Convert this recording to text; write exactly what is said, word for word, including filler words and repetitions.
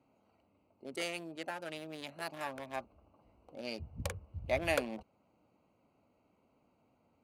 จริงๆกีตาร์ตัวนี้มีห้าทางนะครับนี่แก๊งหนึ่ง